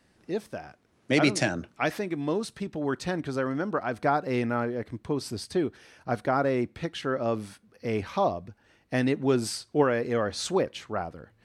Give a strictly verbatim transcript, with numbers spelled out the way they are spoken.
If that. Maybe I ten. I think most people were ten because I remember I've got a, and I, I can post this too, I've got a picture of a hub and it was, or a, or a switch rather.